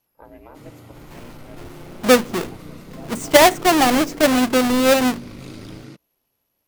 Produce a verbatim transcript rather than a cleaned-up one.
देखिए, स्ट्रेस को मैनेज करने के लिए